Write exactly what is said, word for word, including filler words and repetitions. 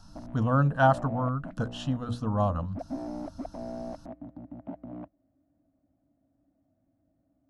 We learned afterward that she was the Rodham.